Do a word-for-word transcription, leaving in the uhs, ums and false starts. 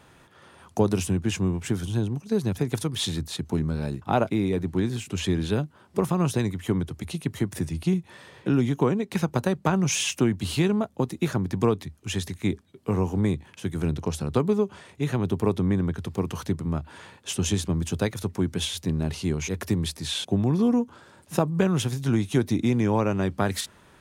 κόντρα στον επίσημο υποψήφιο της Νέας Δημοκρατίας, ναι, αυτή και αυτό είναι συζήτηση πολύ μεγάλη. Άρα η αντιπολίτευση του ΣΥΡΙΖΑ προφανώς θα είναι και πιο μετοπική και πιο επιθετική. Λογικό είναι και θα πατάει πάνω στο επιχείρημα ότι είχαμε την πρώτη ουσιαστική ρογμή στο κυβερνητικό στρατόπεδο, είχαμε το πρώτο μήνυμα και το πρώτο χτύπημα στο σύστημα Μητσοτάκη, αυτό που είπες στην αρχή ως εκτίμηση της Κουμουνδούρου. Θα μπαίνουν σε αυτή τη λογική ότι είναι η ώρα να υπάρξει